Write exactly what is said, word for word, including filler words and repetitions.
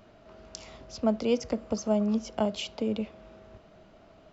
смотреть как позвонить а четыре